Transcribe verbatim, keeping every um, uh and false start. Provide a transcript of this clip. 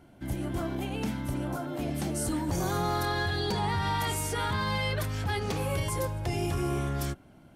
Do you want me? Do you want me to? So one last time, I need to be